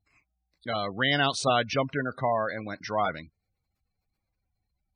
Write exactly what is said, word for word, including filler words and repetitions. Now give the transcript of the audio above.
uh, ran outside, jumped in her car, and went driving.